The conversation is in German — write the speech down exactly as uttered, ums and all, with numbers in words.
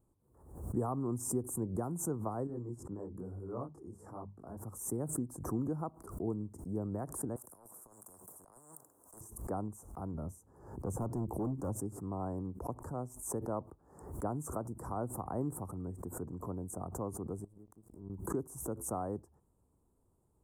Wir haben uns jetzt eine ganze Weile nicht mehr gehört. Ich habe einfach sehr viel zu tun gehabt und ihr merkt vielleicht auch schon, der Klang ist ganz anders. Das hat den Grund, dass ich mein Podcast-Setup ganz radikal vereinfachen möchte für den Kondensator, sodass ich wirklich in kürzester Zeit